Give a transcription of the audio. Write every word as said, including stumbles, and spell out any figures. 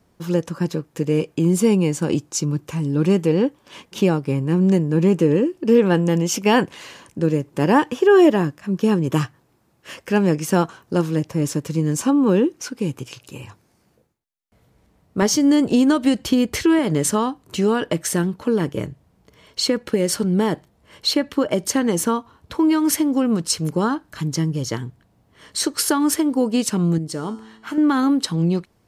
러브레터 가족들의 인생에서 잊지 못할 노래들, 기억에 남는 노래들을 만나는 시간, 노래 따라 희로애락 함께합니다. 그럼 여기서 러브레터에서 드리는 선물 소개해드릴게요. 맛있는 이너뷰티 트루엔에서 듀얼 액상 콜라겐, 셰프의 손맛 셰프 애찬에서 통영 생굴 무침과 간장게장, 숙성 생고기 전문점 한마음 정육